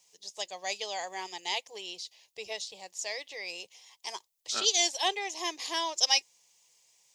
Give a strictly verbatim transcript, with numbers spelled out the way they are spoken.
just like a regular around the neck leash because she had surgery, and she uh. is under ten pounds. I'm like,